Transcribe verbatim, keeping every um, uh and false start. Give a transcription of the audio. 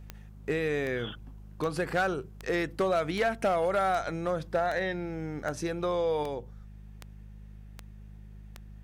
Eh, concejal, eh, todavía hasta ahora no está en haciendo